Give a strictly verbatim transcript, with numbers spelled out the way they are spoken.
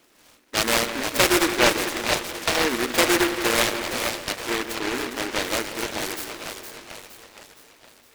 나는 일자리를 구하겠습니다. 나는 일자리를 구해야 그 좋은 결과가 기록하겠습니다.